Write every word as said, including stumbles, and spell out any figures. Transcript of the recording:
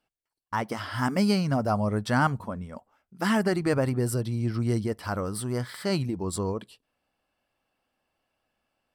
اگه همه این آدما رو جمع کنی و ورداری ببری بذاری روی یه ترازوی خیلی بزرگ،